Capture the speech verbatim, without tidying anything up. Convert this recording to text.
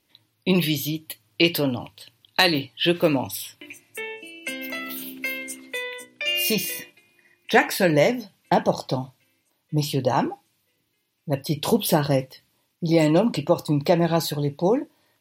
Une visite étonnante. Allez, je commence. six. Jack se lève, important. Messieurs, dames. La petite troupe s'arrête. Il y a un homme qui porte une caméra sur l'épaule